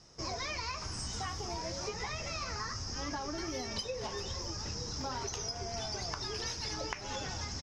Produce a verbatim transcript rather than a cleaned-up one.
അവിടെ